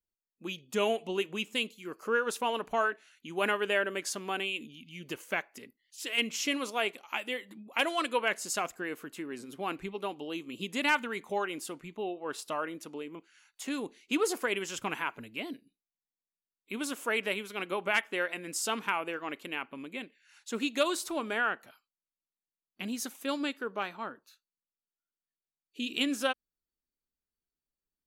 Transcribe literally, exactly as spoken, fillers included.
We don't believe, we think your career was falling apart. You went over there to make some money. You, you defected. So, and Shin was like, I, there, I don't want to go back to South Korea for two reasons. One, people don't believe me. He did have the recording, so people were starting to believe him. Two, he was afraid it was just going to happen again. He was afraid that he was going to go back there and then somehow they're going to kidnap him again. So he goes to America, and he's a filmmaker by heart. He ends up